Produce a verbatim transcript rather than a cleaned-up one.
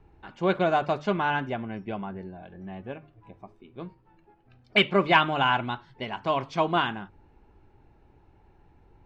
Ah, ci vuoi quella da torcia umana? Andiamo nel bioma del, del Nether, che fa figo. E proviamo l'arma della torcia umana.